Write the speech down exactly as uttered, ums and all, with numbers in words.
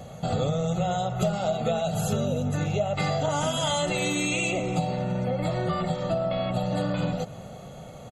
Kenapa gak setiap hari